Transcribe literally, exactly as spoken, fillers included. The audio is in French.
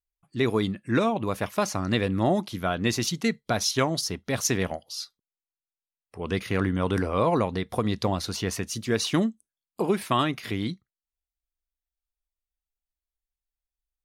l'héroïne Laure doit faire face à un événement qui va nécessiter patience et persévérance. Pour décrire l'humeur de Laure lors des premiers temps associés à cette situation, Ruffin écrit